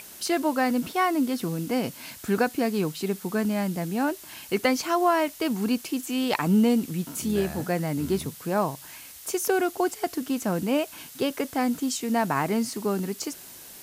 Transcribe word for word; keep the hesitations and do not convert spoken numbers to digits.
욕실 보관은 피하는 게 좋은데 불가피하게 욕실에 보관해야 한다면 일단 샤워할 때 물이 튀지 않는 위치에 네. 보관하는 게 좋고요. 칫솔을 꽂아두기 전에 깨끗한 티슈나 마른 수건으로 칫솔